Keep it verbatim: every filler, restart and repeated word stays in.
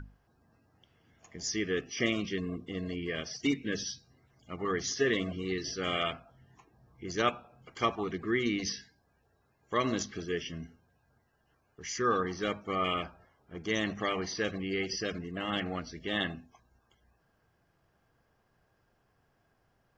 You can see the change in, in the uh, steepness of where he's sitting. He is uh, he's up a couple of degrees from this position for sure. He's up uh, again probably seventy-eight, seventy-nine once again.